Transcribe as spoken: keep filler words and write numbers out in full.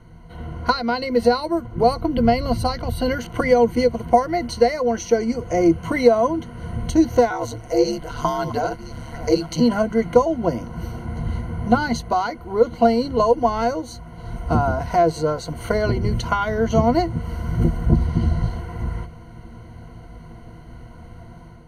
Hi, my name is Albert. Welcome to Mainland Cycle Center's pre-owned vehicle department. Today I want to show you a pre-owned two thousand eight Honda eighteen hundred Goldwing. Nice bike, real clean, low miles, uh, has uh, some fairly new tires on it.